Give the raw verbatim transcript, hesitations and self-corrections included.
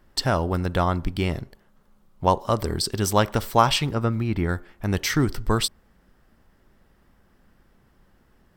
tell when the dawn began, while others it is like the flashing of a meteor and the truth bursts.